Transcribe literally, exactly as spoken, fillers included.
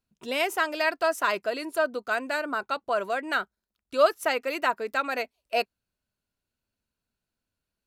कितलेंय सांगल्यार तो सायकलींचो दुकानदार म्हाका परवडना त्योच सायकली दाखयता मरे एक.